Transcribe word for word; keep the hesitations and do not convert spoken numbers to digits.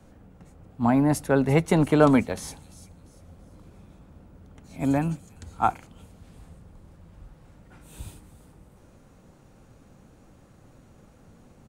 minus twelfth h in kilometers ln r.